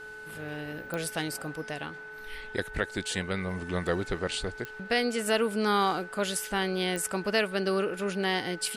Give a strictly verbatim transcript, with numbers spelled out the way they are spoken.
w korzystaniu z komputera. Jak praktycznie będą wyglądały te warsztaty? Będzie zarówno korzystanie z komputerów, będą różne ćwiczenia,